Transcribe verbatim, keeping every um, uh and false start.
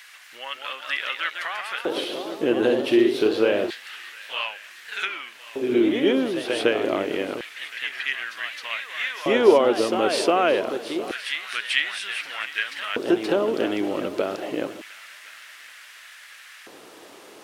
One of the other prophets. And then Jesus asked, well, who? Who do you say I am? And Peter replied, you are the Messiah. But Jesus warned them not to tell anyone about him.